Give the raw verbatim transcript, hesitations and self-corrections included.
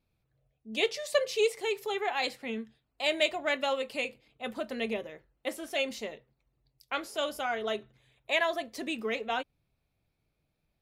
Get you some cheesecake flavored ice cream and make a red velvet cake and put them together. It's the same shit. I'm so sorry. Like, and I was like, to be great value.